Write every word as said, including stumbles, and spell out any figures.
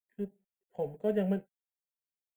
คือผมก็ยังไม่